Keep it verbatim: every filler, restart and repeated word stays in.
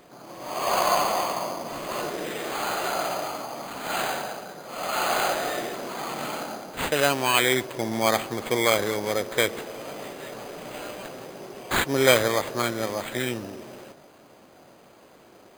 السلام عليكم ورحمة الله وبركاته. بسم الله الرحمن الرحيم.